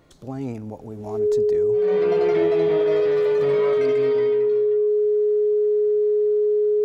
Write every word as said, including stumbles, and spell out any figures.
explain what we wanted to do.